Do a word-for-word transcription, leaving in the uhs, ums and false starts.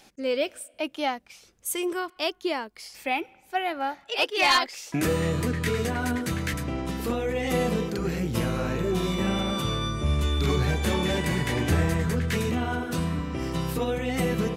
Lyrics एक्याक्ष, singer एक्याक्ष, friend forever एक्याक्ष। मैं हूँ तेरा फॉरएवर, तू है यार मेरा, तू है तो मैं हूँ, मैं हूँ तेरा फॉरएवर।